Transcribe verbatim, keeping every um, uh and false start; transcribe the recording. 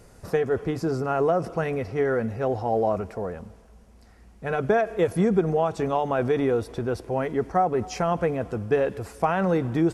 Favorite pieces, and I love playing it here in Hill Hall Auditorium. And I bet if you've been watching all my videos to this point, you're probably chomping at the bit to finally do